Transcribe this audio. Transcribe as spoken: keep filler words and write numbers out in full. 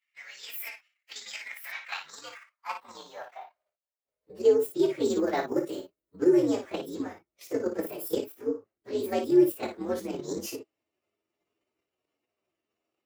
вес примерно сорока милях от Нью-Йорка. Для успеха его работы было необходимо, чтобы по соседству производилось как можно меньше